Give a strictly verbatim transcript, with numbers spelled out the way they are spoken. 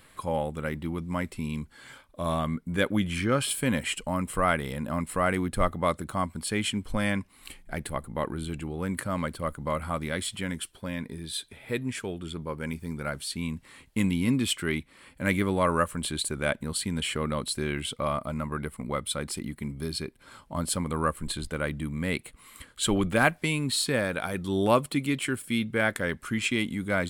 call that I do with my team um, that we just finished on Friday. And on Friday, we talk about the compensation plan. I talk about residual income. I talk about how the Isagenix plan is head and shoulders above anything that I've seen in the industry. And I give a lot of references to that. You'll see in the show notes there's uh, a number of different websites that you can visit on some of the references that I do make. So with that being said, I'd love to get your feedback. I appreciate you guys